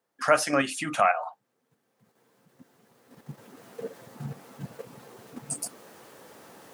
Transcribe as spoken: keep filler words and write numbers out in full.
depressingly futile.